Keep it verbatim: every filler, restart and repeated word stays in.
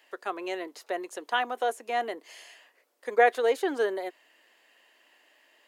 for coming in and spending some time with us again. And congratulations. And, and